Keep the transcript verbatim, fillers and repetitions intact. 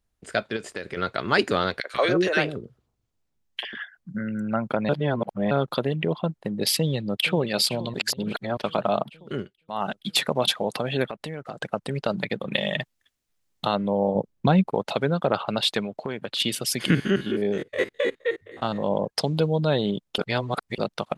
使ってるって言ってたけど、なんかマイクはなんか買う予定ないの？うん、なんかね、あの、家電量販店でせんえんの超安物のミックスに見あったから、うん、まあ、一か八かを試しで買ってみるかって買ってみたんだけどね、あの、マイクを食べながら話しても声が小さすぎるっていう、あの、とんでもないギャンマークだったか